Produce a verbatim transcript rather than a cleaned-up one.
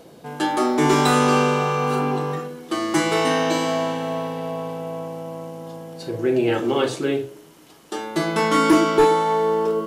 So ringing out nicely.